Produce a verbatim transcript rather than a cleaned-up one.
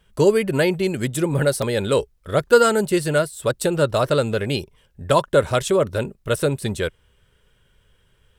Covid nineteen విజృంభణ సమయంలో రక్తదానం చేసిన స్వచ్ఛంద దాతలందరినీ డాక్టర్ హర్షవర్ధన్ ప్రశంసించారు.